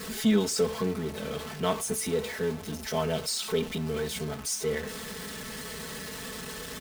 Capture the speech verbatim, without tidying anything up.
feel so hungry, though, not since he had heard the drawn-out scraping noise from upstairs.